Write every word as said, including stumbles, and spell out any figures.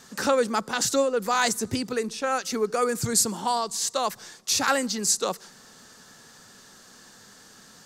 Encourage my pastoral advice to people in church who are going through some hard stuff, challenging stuff.